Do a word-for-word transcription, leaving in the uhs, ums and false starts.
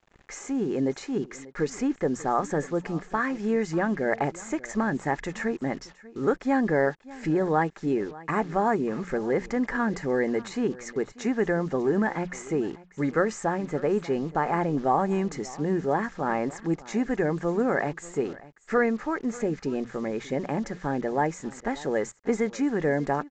C in the cheeks perceive themselves as looking five years younger at six months after treatment. Look younger, feel like you. Add volume for lift and contour in the cheeks with Juvederm Voluma X C. Reverse signs of aging by adding volume to smooth laugh lines with Juvederm Volure X C. For important safety information and to find a licensed specialist, visit Juvederm dot com.